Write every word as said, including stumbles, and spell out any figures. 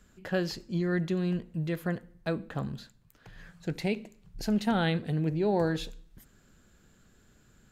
because you're doing different outcomes. So take some time and with yours,